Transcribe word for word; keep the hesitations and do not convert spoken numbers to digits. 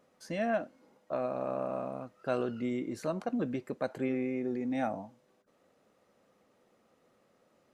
Maksudnya eh, kalau di Islam kan lebih ke patrilineal.